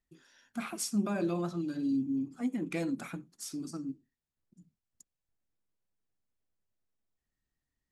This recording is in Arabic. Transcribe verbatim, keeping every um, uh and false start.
تحسن بقى اللي هو مثلا ال- ايا كان تحدث مثلا.